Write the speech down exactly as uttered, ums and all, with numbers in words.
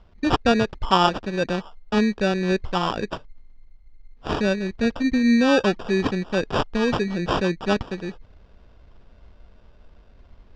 The stomach parts a little, undone with sides. Surely there can be no occasion for exposing him so dreadfully.